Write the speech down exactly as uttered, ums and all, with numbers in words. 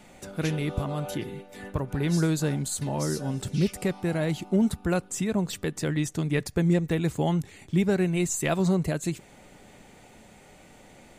René Parmentier, Problemlöser im Small- und Mid-Cap-Bereich und Platzierungsspezialist und jetzt bei mir am Telefon. Lieber René, Servus und herzlich